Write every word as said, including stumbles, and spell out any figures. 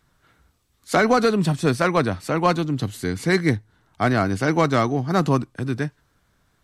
쌀과자 좀 잡수세요. 쌀과자. 쌀과자 좀 잡수세요. 세 개. 아니야, 아니야. 쌀과자하고 하나 더 해도 돼?